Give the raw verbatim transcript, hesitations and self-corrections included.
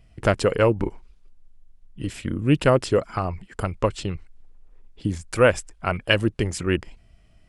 at your elbow. If you reach out your arm, you can touch him. He's dressed and everything's ready.